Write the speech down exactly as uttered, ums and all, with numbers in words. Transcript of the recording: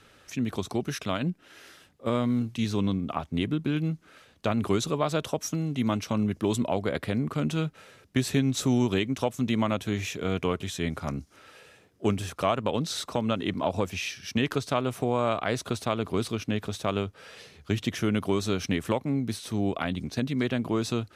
mikroskopisch klein, ähm, die so eine Art Nebel bilden. Dann größere Wassertropfen, die man schon mit bloßem Auge erkennen könnte, bis hin zu Regentropfen, die man natürlich äh, deutlich sehen kann. Und gerade bei uns kommen dann eben auch häufig Schneekristalle vor, Eiskristalle, größere Schneekristalle, richtig schöne große Schneeflocken bis zu einigen Zentimetern Größe.